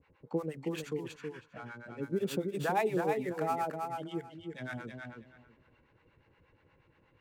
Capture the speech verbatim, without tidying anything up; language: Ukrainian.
таку найбільшу, найбільшу ідею, яка тобі